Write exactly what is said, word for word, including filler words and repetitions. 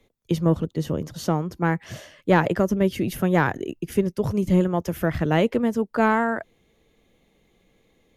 is mogelijk dus wel interessant. Maar ja, ik had een beetje zoiets van, ja, ik vind het toch niet helemaal te vergelijken met elkaar.